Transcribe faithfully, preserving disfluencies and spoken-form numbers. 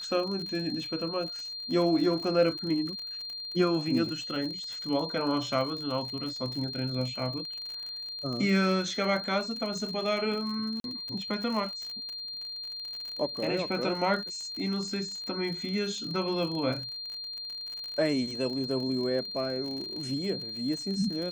gostava muito de, de Inspector Max. E eu, eu, quando era pequenino, eu vinha dos treinos de futebol, que eram aos sábados, na altura só tinha treinos aos sábados, ah. e uh, chegava a casa, estava sempre a dar um, Inspector Max. Okay, era Inspector okay. Max e não sei se também vias W W E. Ei, W W E, pá, eu via, via sim senhor.